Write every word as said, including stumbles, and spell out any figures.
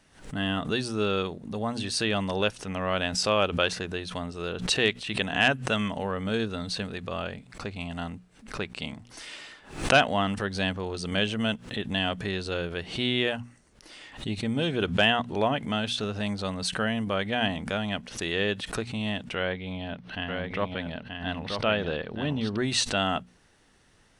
Now these are the the ones you see on the left and the right hand side are basically these ones that are ticked. You can add them or remove them simply by clicking and unclicking. That one, for example, was a measurement. It now appears over here. You can move it about like most of the things on the screen by again going up to the edge, clicking it, dragging it, and dragging dropping it, it and it'll stay there. When you restart